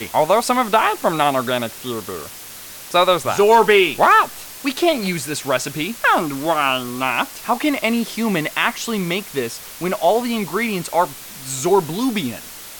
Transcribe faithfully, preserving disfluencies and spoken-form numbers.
Although some have died from non-organic Fubu. So there's that. Zorby! What? We can't use this recipe. And why not? How can any human actually make this when all the ingredients are Zorblubian?